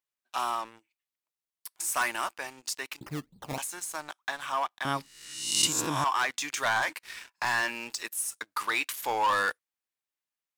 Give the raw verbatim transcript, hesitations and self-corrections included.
um, sign up and they can take classes and, and how and I'll teach them how I do drag, and it's great for